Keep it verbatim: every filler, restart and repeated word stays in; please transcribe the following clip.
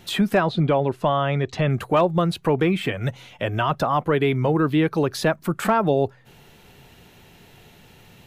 two thousand dollars fine, attend twelve months probation, and not to operate a motor vehicle except for travel